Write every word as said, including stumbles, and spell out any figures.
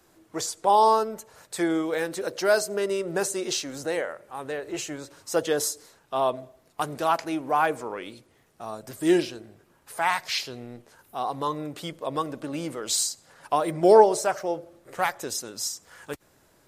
respond to and to address many messy issues there. Uh, there are issues such as um, ungodly rivalry, uh, division, faction uh, among people, among the believers, uh, immoral sexual practices, uh,